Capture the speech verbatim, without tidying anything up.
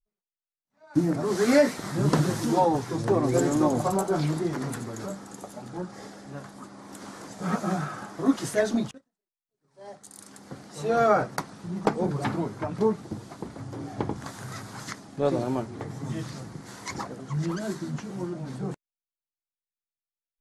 Нет, оружие есть? Ну, в ту сторону. Руки сожми. Все. Контроль. Контроль. Да, да, нормально.